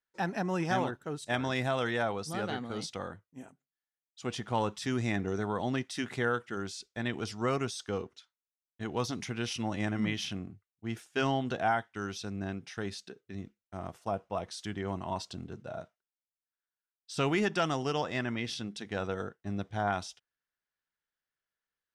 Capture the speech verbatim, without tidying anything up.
Em Emily Heller, em co-star. Emily Heller, yeah, was Love the other Emily. co-star. Yeah. It's what you call a two-hander. There were only two characters, and it was rotoscoped. It wasn't traditional animation. Mm. We filmed actors and then traced it. Uh, Flat Black Studio in Austin did that. So we had done a little animation together in the past.